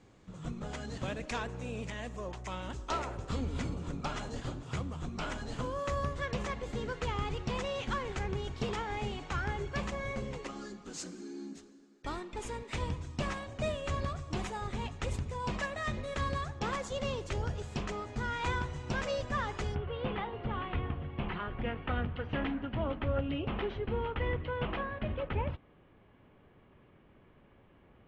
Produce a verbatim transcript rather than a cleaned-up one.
पर खाती है वो पान हम हम हमारे हम सबसे वो प्यार करे और हमें खिलाए पान पसंद पान पसंद पान पसंद है कैंडी वाला मजा है इसका बड़ा निराला बाजी ने जो इसको खाया मम्मी का दिल भी ललचाया खाकर पान पसंद वो बोली खुशबू बिल्कुल पान के जैसी